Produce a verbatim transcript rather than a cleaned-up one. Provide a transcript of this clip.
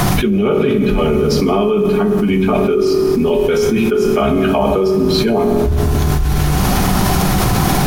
Im nördlichen Teil des Mare Tranquillitatis, nordwestlich des kleinen Kraters Lucian.